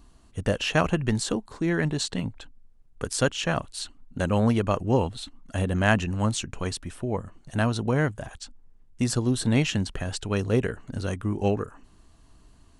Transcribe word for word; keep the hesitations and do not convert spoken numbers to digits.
Yet that shout had been so clear and distinct. But such shouts, not only about wolves, I had imagined once or twice before, and I was aware of that. These hallucinations passed away later as I grew older.